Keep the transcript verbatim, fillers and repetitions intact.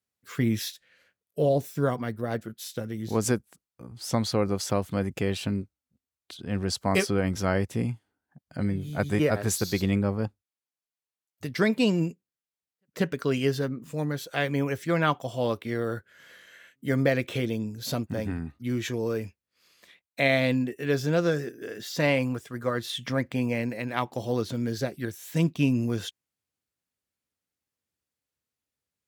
increased all throughout my graduate studies. Was it some sort of self-medication in response it, to the anxiety? I mean, at, the, yes. at least the beginning of it? The drinking typically is a form of, I mean, if you're an alcoholic, you're you're medicating something, mm-hmm. usually. And there's another saying with regards to drinking and, and alcoholism is that your thinking was